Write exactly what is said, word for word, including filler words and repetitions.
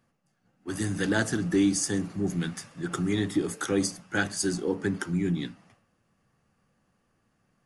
Within the Latter-day Saint movement, the Community of Christ practices open communion.